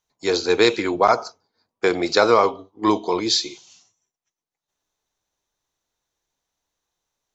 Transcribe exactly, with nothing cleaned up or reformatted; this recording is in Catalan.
i esdevé piruvat per mitjà de la glucòlisi.